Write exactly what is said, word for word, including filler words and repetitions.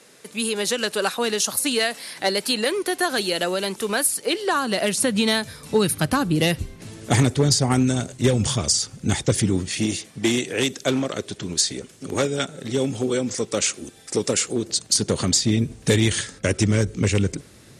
به مجلة الأحوال الشخصية التي لن تتغير ولن تمس إلا على أجسادنا وفق تعبيره. احنا التوانسة عنا يوم خاص نحتفل فيه بعيد المرأة التونسية، وهذا اليوم هو يوم ثلاثة عشر أوت ثلاثة عشر أوت ستة وخمسين تاريخ اعتماد مجلة